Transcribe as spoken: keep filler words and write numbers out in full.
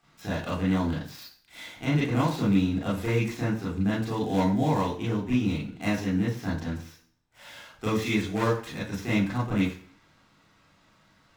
of an illness. And it can also mean a vague sense of mental or moral ill-being, as in this sentence. Though she has worked at the same company